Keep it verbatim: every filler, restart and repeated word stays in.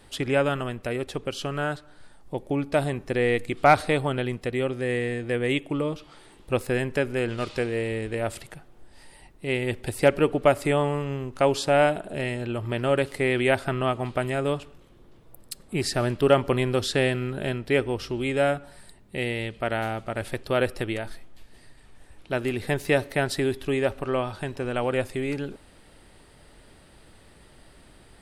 auxiliado a noventa y ocho personas ocultas entre equipajes o en el interior de, de vehículos procedentes del norte de, de África. Eh, especial preocupación causa eh, los menores que viajan no acompañados y se aventuran poniéndose en, en riesgo su vida eh, para, para efectuar este viaje. Las diligencias que han sido instruidas por los agentes de la Guardia Civil